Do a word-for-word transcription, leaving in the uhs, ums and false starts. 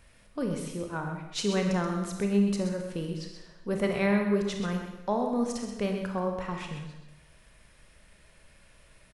"Oh, yes, you are," she went on, springing to her feet, with an air which might almost have been called passionate.